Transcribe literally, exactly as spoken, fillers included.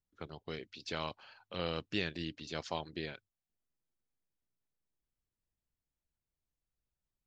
可能会比较呃便利，比较方便。